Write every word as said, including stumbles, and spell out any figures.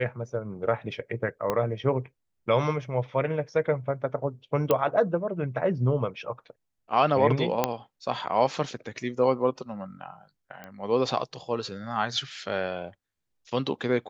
رايح مثلا رايح لشقتك او رايح لشغل، لو هم مش موفرين لك سكن فانت تاخد فندق على قد برضه، انت عايز نومه مش اكتر. اه انا برضو فاهمني؟ اه صح اوفر في التكليف دوت برضو، انه من يعني الموضوع ده سقطته خالص، ان انا عايز اشوف آه، فندق كده يكون